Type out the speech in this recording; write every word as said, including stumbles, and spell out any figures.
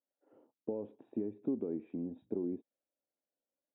Post siaj studoj ŝi instruis.